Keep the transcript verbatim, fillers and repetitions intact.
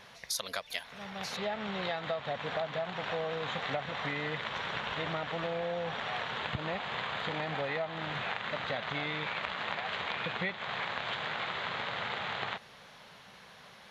selengkapnya. Selamat siang, Yanto Gadu Pandang, pukul sebelas lebih lima puluh menit. Sungai Boyong terjadi debit